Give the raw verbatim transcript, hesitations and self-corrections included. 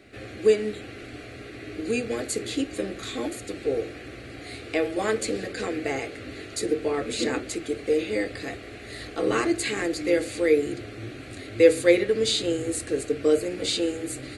when we want to keep them comfortable and wanting to come back to the barbershop to get their hair cut. A lot of times they're afraid. They're afraid of the machines because the buzzing machines